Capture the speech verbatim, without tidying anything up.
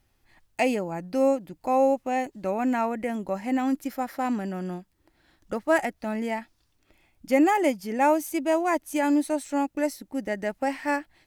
eye wòado dukɔwo ƒe dɔwɔnawo ɖe ŋgɔ hena ŋutifafa-menɔnɔ. Nɔƒe etɔ̃lia, Jenna le dzilawo si be woatia nusɔsrɔ̃ kple sukudede ƒe xa